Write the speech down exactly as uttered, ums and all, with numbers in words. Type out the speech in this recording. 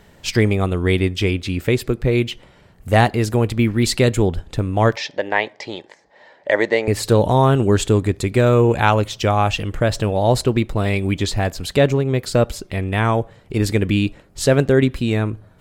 streaming on the Rated J G Facebook page. That is going to be rescheduled to March the nineteenth. Everything is still on. We're still good to go. Alex, Josh, and Preston will all still be playing. We just had some scheduling mix-ups, and now it is going to be seven thirty p.m.